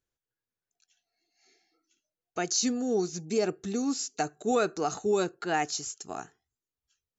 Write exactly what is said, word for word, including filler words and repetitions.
почему у сбер плюс такое плохое качество